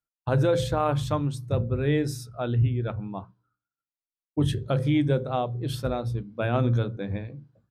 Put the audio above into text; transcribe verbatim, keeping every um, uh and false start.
हज़रत शाह शम्स तबरेज़ अलैहि रहमा कुछ अक़ीदत आप इस तरह से बयान करते हैं